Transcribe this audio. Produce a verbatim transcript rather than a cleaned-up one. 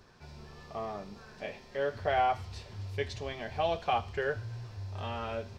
um, an aircraft, fixed wing or helicopter, uh,